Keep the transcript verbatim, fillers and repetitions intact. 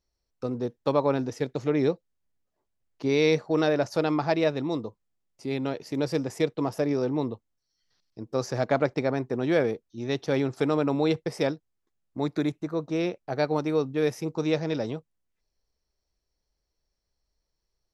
donde topa con el desierto florido, que es una de las zonas más áridas del mundo, si no, si no es el desierto más árido del mundo. Entonces acá prácticamente no llueve, y de hecho hay un fenómeno muy especial, muy turístico, que acá, como te digo, llueve cinco días en el año,